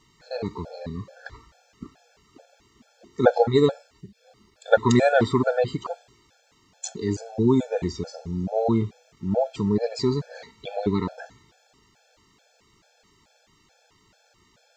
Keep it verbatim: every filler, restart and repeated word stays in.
La comida, la comida en el sur de México es muy deliciosa, muy, mucho, muy deliciosa y muy barata.